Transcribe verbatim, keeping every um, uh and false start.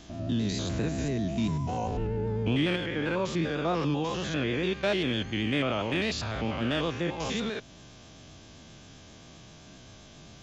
Les ofrece el bimbo. Un día quedamos intervalos nubosos en Ibérica y en el Pirineo aragonés, acompañados de posible